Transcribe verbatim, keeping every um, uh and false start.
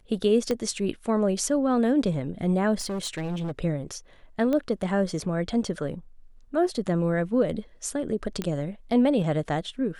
He gazed at the street formerly so well known to him and now so strange in appearance, and looked at the houses more attentively. Most of them were of wood, slightly put together, and many had a thatched roof.